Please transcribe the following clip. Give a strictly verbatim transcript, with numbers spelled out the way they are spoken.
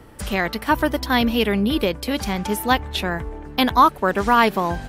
care to cover the time Hayter needed to attend his lecture. An awkward arrival.